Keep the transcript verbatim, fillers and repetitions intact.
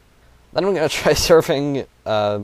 Then I'm going to try surfing uh,